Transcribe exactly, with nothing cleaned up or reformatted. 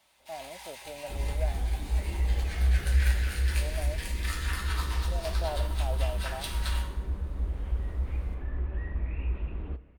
อ่านหนังสือพิมพ์วันนี้หรือยังรู้ไหมเรื่องน้ำปลาเป็นข่าวใหญ่ไปแล้ว